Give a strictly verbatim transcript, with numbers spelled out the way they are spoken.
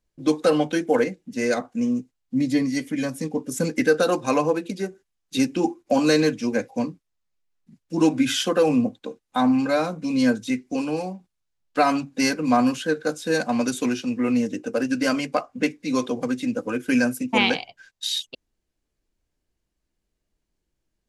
উদ্যোক্তার মতোই পড়ে যে আপনি নিজে নিজে ফ্রিল্যান্সিং করতেছেন। এটা তারও ভালো হবে কি যে যেহেতু অনলাইনের যুগ, এখন পুরো বিশ্বটা উন্মুক্ত, আমরা দুনিয়ার যে কোনো প্রান্তের মানুষের কাছে আমাদের সলিউশন গুলো নিয়ে যেতে পারি। যদি আমি ব্যক্তিগতভাবে চিন্তা করি ফ্রিল্যান্সিং করলে